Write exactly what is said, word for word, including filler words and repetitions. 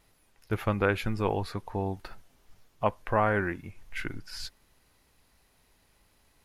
The foundations are also called "a priori truths".